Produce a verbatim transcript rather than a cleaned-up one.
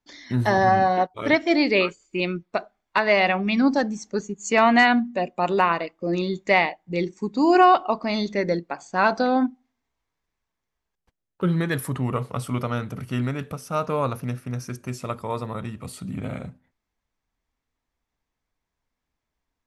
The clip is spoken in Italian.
Eh, Vai. preferiresti pa- avere un minuto a disposizione per parlare con il te del futuro o con il te del passato? Con il me del futuro, assolutamente, perché il me del passato alla fine è fine a se stessa la cosa, magari gli posso dire